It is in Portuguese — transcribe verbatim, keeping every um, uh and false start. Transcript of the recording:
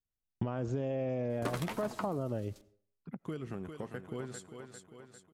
Mas é. A gente vai se falando aí. Tranquilo, Júnior. Qualquer coisa.